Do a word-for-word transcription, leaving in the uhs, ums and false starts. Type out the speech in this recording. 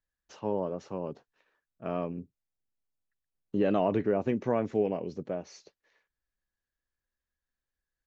It's hard. That's hard. Um, yeah, no, I'd agree. I think Prime Fortnite was the best.